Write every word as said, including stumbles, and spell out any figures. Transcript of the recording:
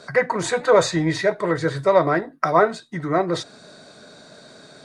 Aquest concepte va ser iniciat per l'exèrcit alemany abans i durant la Segona Guerra Mundial.